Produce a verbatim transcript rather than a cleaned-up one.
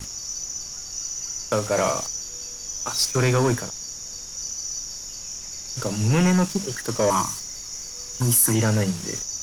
だから足トレが多いから、なんか胸の筋肉とかは本質いらないんで。